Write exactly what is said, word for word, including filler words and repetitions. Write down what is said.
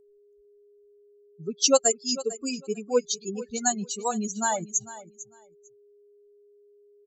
Вы чё такие тупые переводчики, ни хрена ничего не знаете?